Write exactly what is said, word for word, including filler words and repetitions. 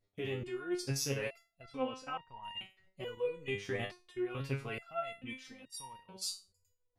It endures acidic as well as alkaline and low nutrient to relatively high nutrient soils.